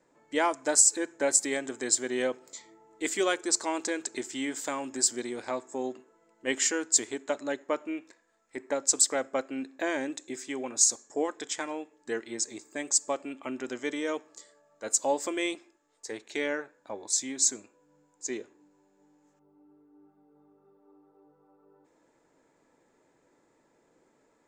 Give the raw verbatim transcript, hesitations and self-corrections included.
Yeah, that's it. That's the end of this video. If you like this content, if you found this video helpful, make sure to hit that like button, hit that subscribe button, and if you want to support the channel, there is a thanks button under the video. That's all for me. Take care. I will see you soon. See ya.